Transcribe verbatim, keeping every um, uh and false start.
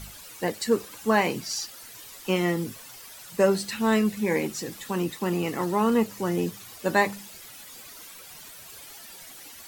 that took place in those time periods of twenty twenty. And ironically, the back